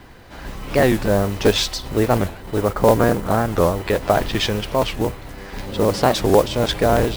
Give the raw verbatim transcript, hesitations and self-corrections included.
Get out, um, just leave a, leave a comment and I'll get back to you as soon as possible. So thanks for watching us, guys.